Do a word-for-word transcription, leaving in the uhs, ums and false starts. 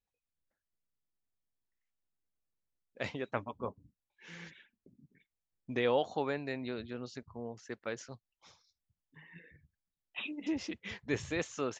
Yo tampoco. De ojo venden, yo, yo no sé cómo sepa eso. De sesos.